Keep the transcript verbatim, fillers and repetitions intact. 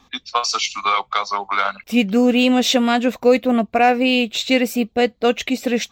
и това също да е оказало влияние. Ти дори имаше мач, в който направи четиридесет и пет точки срещу